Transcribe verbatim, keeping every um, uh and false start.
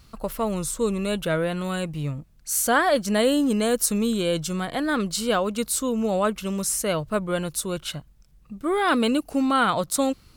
akɔfa wo nsuo onwunu adware no abion. Saa egyinaye nyina tumi yɛ adwuma enam gye a wogye too mu a wadwene mu sɛ ɔpɛbrɛ no to atwa. Bra me ne kuma a ɔtɔn